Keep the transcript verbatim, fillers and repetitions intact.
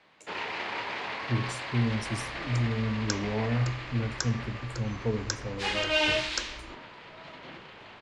The experiences during the war led him to become political writer.